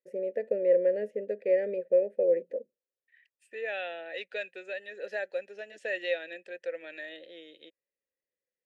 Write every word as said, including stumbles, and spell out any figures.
cocinita con mi hermana siento que era mi juego favorito. Sí, ah, ¿y cuántos años, o sea, cuántos años se llevan entre tu hermana y, y...